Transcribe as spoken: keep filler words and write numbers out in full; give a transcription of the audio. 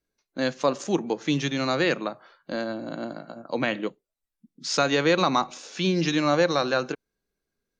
eh, fa il furbo, finge di non averla, eh, o meglio, sa di averla ma finge di non averla alle altre